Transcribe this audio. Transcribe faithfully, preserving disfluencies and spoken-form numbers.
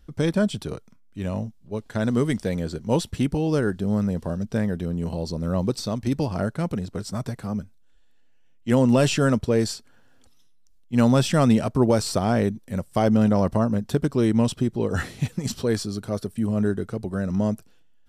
pay attention to it. You know, what kind of moving thing is it? Most people that are doing the apartment thing are doing U-Hauls on their own, but some people hire companies, but it's not that common. You know, unless you're in a place, you know, unless you're on the Upper West Side in a five million dollar apartment, typically most people are in these places that cost a few hundred, a couple grand a month.